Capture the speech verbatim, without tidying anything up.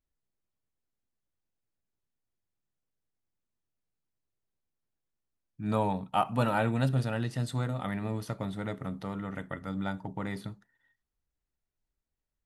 No, ah, bueno, a algunas personas le echan suero, a mí no me gusta con suero, de pronto lo recuerdas blanco por eso.